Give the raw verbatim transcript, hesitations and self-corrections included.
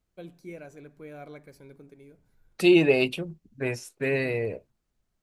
Cualquiera se le puede dar la creación de contenido. Sí, de hecho, de este.